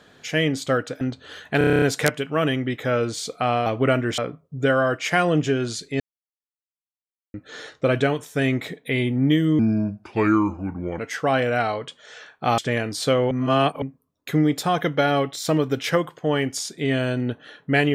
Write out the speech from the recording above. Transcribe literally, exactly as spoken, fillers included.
chain start to end, and it has kept it running because uh, would understand uh, there are challenges in that I don't think a new player would want to try it out. Uh, stand. So, uh, can we talk about some of the choke points in manufacturing?